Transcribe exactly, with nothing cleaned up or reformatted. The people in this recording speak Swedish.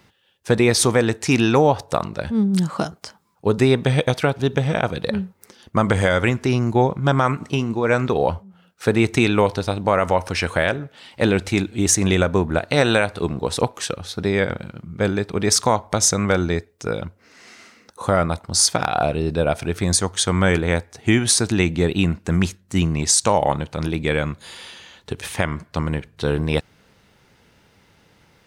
För det är så väldigt tillåtande. Mm, skönt. Och det be- jag tror att vi behöver det. Mm. Man behöver inte ingå, men man ingår ändå. För det är tillåtet att bara vara för sig själv. Eller till, i sin lilla bubbla. Eller att umgås också. Så det är väldigt, och det skapas en väldigt eh, skön atmosfär i det där. För det finns ju också möjlighet. Huset ligger inte mitt inne i stan. Utan det ligger en typ femton minuter ner.